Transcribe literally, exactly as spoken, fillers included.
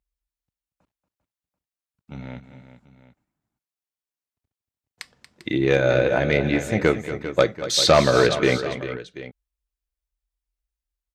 Mm-hmm. Yeah, I mean, you think of like summer as being